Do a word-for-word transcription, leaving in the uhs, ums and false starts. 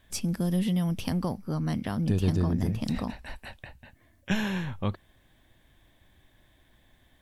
情歌都是那种舔狗歌嘛，你知道女舔狗男舔狗。OK。